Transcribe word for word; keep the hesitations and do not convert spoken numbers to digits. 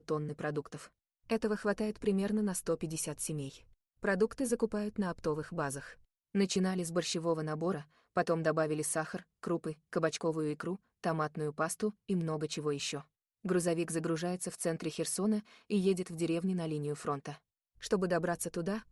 тонны продуктов. Этого хватает примерно на сто пятьдесят семей. Продукты закупают на оптовых базах. Начинали с борщевого набора, потом добавили сахар, крупы, кабачковую икру, томатную пасту и много чего еще. Грузовик загружается в центре Херсона и едет в деревни на линию фронта. Чтобы добраться туда,